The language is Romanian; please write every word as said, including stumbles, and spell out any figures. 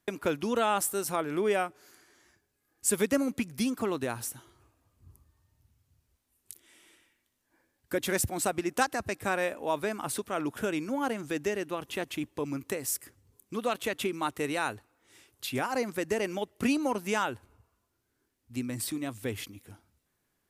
avem căldura astăzi, haleluia, să vedem un pic dincolo de asta. Căci responsabilitatea pe care o avem asupra lucrării nu are în vedere doar ceea ce-i pământesc, nu doar ceea ce-i material, ci are în vedere în mod primordial dimensiunea veșnică.